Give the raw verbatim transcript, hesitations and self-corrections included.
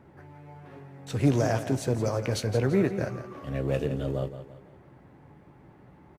So he laughed and said, well, I guess I better read it then. And I read it in a love.